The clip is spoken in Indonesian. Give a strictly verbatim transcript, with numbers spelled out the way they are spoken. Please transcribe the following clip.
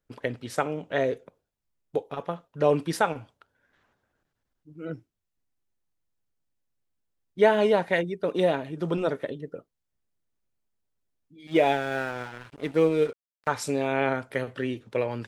Bukan pisang, eh bo- apa? Daun pisang. Mm. Ya, ya kayak gitu. Ya, itu bener kayak gitu. Iya, itu khasnya Kepri, Kepulauan